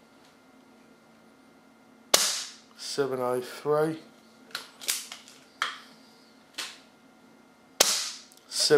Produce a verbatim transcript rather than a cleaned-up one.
seven oh three,